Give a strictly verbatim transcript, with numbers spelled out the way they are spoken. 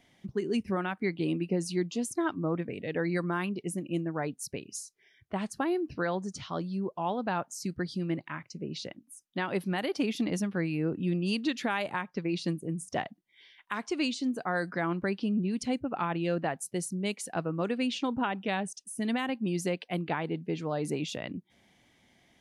completely thrown off your game because you're just not motivated or your mind isn't in the right space. That's why I'm thrilled to tell you all about Superhuman Activations. Now, if meditation isn't for you, you need to try Activations instead. Activations are a groundbreaking new type of audio that's this mix of a motivational podcast, cinematic music, and guided visualization.